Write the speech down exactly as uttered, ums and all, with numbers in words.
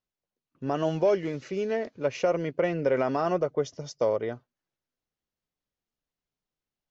Ma non voglio infine lasciarmi prendere la mano da questa storia.